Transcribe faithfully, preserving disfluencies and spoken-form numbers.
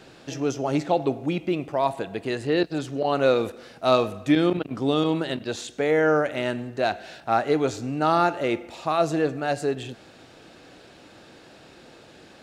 was one, he's called the weeping prophet because his is one of, of doom and gloom and despair, and uh, uh, it was not a positive message.